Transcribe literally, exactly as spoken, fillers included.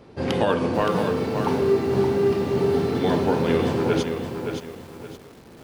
Part of the part, part of the part. More importantly, it was tradition.